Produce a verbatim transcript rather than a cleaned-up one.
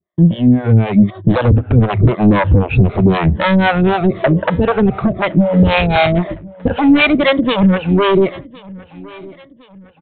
You uh, got a bit of equipment malfunction today. Um, a, a bit of an equipment. Uh, I'm ready to get into it. I was ready.